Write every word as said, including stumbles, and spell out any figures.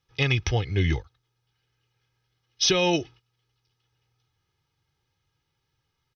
any point in New York. So